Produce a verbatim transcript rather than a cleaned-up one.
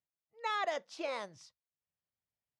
Not a chance!